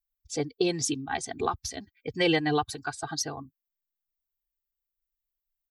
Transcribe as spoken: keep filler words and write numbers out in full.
sen ensimmäisen lapsen. Et neljännen lapsen kanssahan se on